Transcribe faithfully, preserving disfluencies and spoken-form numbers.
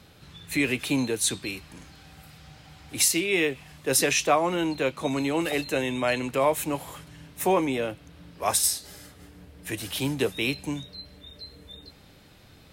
für ihre Kinder zu beten. Ich sehe das Erstaunen der Kommunioneltern in meinem Dorf noch vor mir. Was? Für die Kinder beten?